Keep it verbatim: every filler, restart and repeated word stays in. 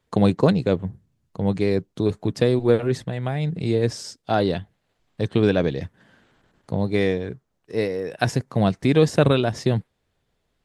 como icónica, po. Como que tú escucháis Where is My Mind y es, ah, ya, el club de la pelea. Como que eh, haces como al tiro esa relación.